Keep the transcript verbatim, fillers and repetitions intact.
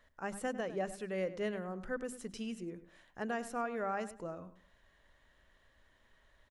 I said that yesterday at dinner on purpose to tease you, and I saw your eyes glow.